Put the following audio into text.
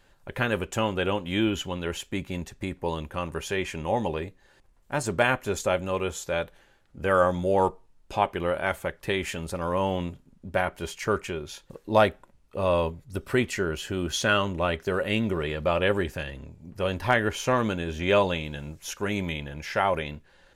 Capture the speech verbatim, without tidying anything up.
a kind of a tone they don't use when they're speaking to people in conversation normally. As a Baptist, I've noticed that there are more popular affectations in our own Baptist churches, like uh, the preachers who sound like they're angry about everything. The entire sermon is yelling and screaming and shouting.